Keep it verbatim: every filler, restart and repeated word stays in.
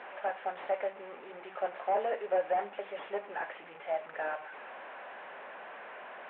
was von Shackleton ihm die Kontrolle über sämtliche Schlittenaktivitäten gab.